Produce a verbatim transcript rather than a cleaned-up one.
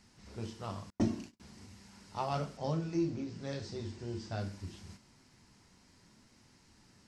Krishna, our only business is to serve Krishna.